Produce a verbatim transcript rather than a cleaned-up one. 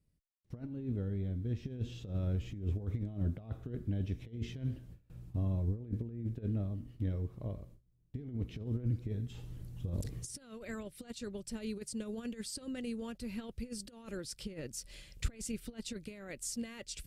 friendly, very ambitious. Uh, she was working on her doctorate in education. Uh, really believed in, uh, you know, uh, dealing with children and kids. So. so Errol Fletcher will tell you it's no wonder so many want to help his daughter's kids. Tracy Fletcher Garrett snatched